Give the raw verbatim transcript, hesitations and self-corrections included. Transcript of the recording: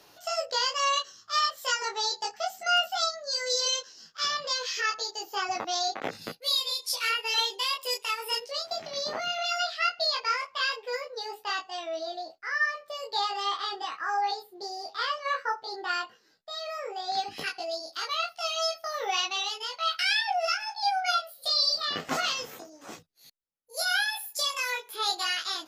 together and celebrate the Christmas and New Year, and they're happy to celebrate with each other that two thousand twenty-three. We're really happy about that good news that they're really on together and they'll always be, and we're hoping that they will live happily ever after forever and ever. I love you, Wednesday and Thursday. Yes, Jenna Ortega and